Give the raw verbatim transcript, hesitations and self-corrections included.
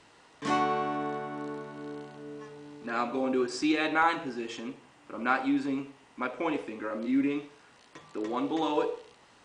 Now I'm going to a C add nine position, but I'm not using my pointing finger. I'm muting the one below it